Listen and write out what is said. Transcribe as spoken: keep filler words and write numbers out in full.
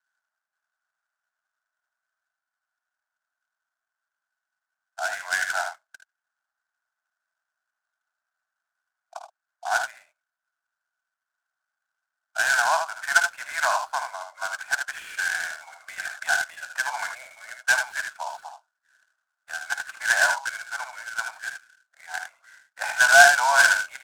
ايوه يا فهم. عادي. ايوه هو في ناس كبيره اصلا ما ما بتحبش، آه، بيح- يعني بيعتبروا منير منير ده مخيف اصلا. يعني ناس كبيره قوي بالنسبه لهم منير ده مخيف. يعني احنا بقى اللي هو نجيب